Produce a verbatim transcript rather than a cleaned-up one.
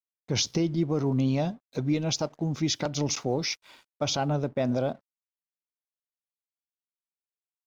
Castell i baronia havien estat confiscats als Foix, passant a dependre.